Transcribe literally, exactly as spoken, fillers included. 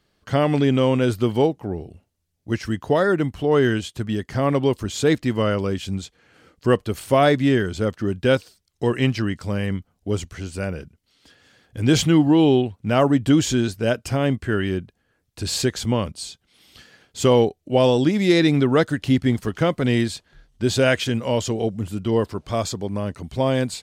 commonly known as the Volk Rule, which required employers to be accountable for safety violations for up to five years after a death or injury claim was presented. And this new rule now reduces that time period to six months. So while alleviating the record-keeping for companies, this action also opens the door for possible noncompliance